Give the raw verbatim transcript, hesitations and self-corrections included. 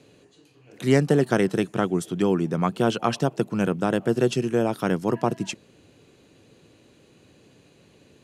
Clientele care trec pragul studioului de machiaj așteaptă cu nerăbdare petrecerile la care vor participa.